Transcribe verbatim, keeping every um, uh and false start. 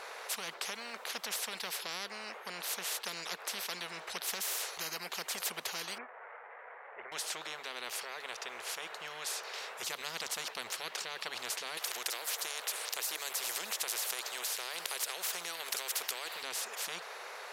zu erkennen, kritisch zu hinterfragen und sich dann aktiv an dem Prozess der Demokratie zu beteiligen? Ich muss zugeben, da bei der Frage nach den Fake News, ich habe nachher tatsächlich beim Vortrag, habe ich eine Slide, wo drauf steht, dass jemand sich wünscht, dass es Fake News seien, als Aufhänger, um darauf zu deuten, dass Fake